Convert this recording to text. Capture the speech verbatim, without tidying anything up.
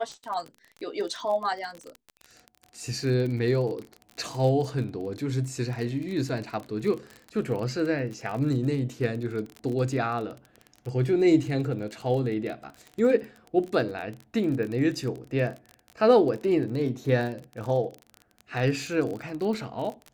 少有有超吗？这样子？其实没有超很多，就是其实还是预算差不多，就就主要是在霞慕尼那一天就是多加了，然后就那一天可能超了一点吧，因为我本来订的那个酒店，他到我订的那一天，然后还是我看多少